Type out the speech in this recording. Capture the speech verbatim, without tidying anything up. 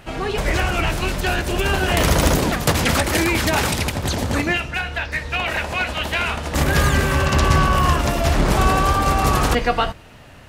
¡Voy a... ¡Pelado, la concha de tu madre! ¡Esa crevilla! ¡Primera planta, sensor, refuerzo ya! ¡Ah! ¡Ah!